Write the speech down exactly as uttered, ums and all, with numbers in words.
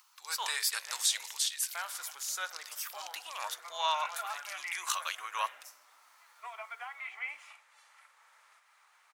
どうやってやってほしいことを指示する？基本的にはそこは流派がいろいろあって